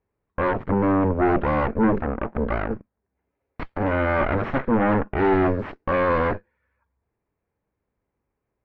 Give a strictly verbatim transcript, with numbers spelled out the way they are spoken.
afternoon with uh, moving up and down. Uh, and the second one is uh,